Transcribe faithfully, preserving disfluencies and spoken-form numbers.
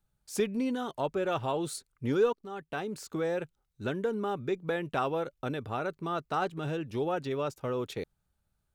સિડનીના opera house, ન્યૂયોર્કના times square, લંડનમાં big બેન tower અને ભારતમાં તાજ મહેલ જોવા જેવા સ્થળો છે.